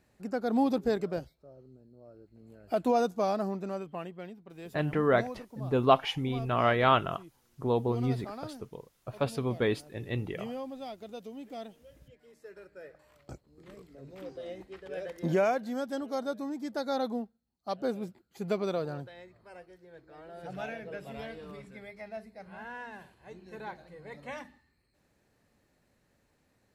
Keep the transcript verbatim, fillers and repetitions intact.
किता कर मुंह उधर फेर के पे तू आदत पा ना हुन तेन आदत पानी पैनी ते प्रदेश and direct the Lakshmi Narayana Global Music Festival, a festival based in India. यार जिवें तेनू करदा तू भी कीता कर अगू आपे सीधा पदरा हो जाना हमारे दसवीं फीस किवें कहंदा सी करना हां इथे रख के वेख